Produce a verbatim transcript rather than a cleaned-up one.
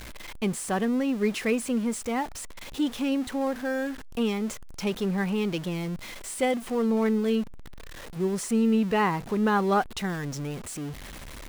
And suddenly retracing his steps, he came toward her and, taking her hand again, said forlornly, "You'll see me back when my luck turns, Nancy."